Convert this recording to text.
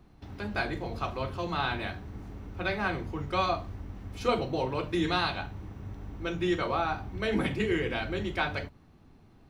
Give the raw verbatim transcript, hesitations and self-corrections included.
ตั้งแต่ที่ผมขับรถเข้ามาเนี่ยพนักงานของคุณก็ช่วยผมโบกรถดีมากอ่ะมันดีแบบว่าไม่เหมือนที่อื่นอ่ะไม่มีการตะ